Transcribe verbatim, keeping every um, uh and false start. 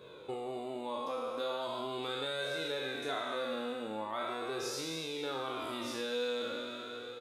وقدره منازل لتعلموا عدد السنين والحساب